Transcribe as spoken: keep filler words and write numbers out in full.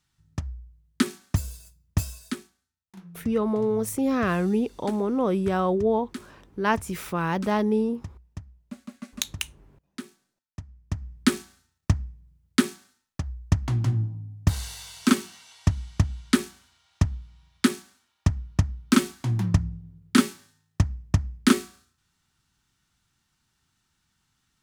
Fi ọmọ wọn sí àárín, ọmọ náà ya ọwọ́ láti fà á dání.